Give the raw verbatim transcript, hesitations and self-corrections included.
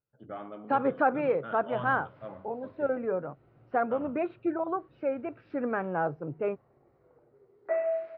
gibi anlamında. Tabii tabii ha, tabii ha. Tamam, onu okay. söylüyorum. Sen tamam. bunu beş kiloluk şeyde pişirmen lazım.